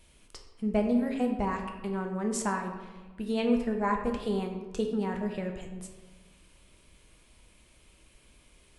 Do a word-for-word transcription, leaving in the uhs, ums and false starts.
and bending her head back and on one side, began with her rapid hand taking out her hairpins.